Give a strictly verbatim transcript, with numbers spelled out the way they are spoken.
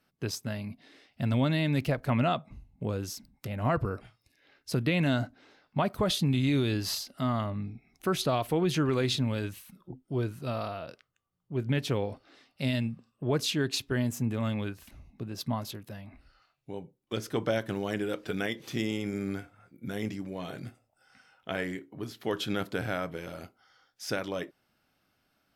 this thing. And the one name that kept coming up was Dana Harper. So Dana, my question to you is, um, first off, what was your relation with with uh, with Mitchell, and what's your experience in dealing with, with this monster thing? Well, let's go back and wind it up to nineteen ninety-one. I was fortunate enough to have a satellite